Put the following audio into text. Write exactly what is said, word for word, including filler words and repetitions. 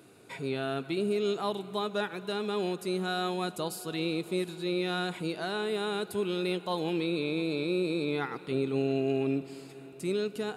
أحيا به الأرض بعد موتها وتصريف الرياح آيات لقوم يعقلون تلك